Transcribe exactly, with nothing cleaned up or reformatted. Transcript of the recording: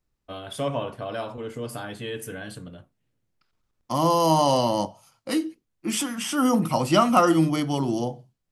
呃烧烤的调料，或者说撒一些孜然什么的。哦，哎，是是用烤箱还是用微波炉？